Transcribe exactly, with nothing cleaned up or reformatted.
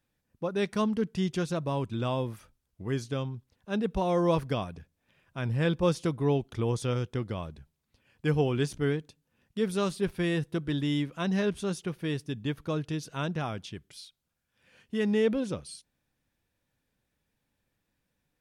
but they come to teach us about love, wisdom, and the power of God, and help us to grow closer to God. The Holy Spirit gives us the faith to believe and helps us to face the difficulties and hardships. He enables us